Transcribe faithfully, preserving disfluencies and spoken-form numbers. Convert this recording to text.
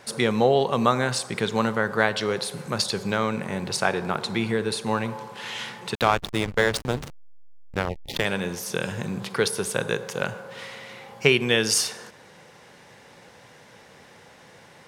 must be a mole among us because one of our graduates must have known and decided not to be here this morning to dodge the embarrassment. No, Shannon is, uh, and Krista said that uh, Hayden is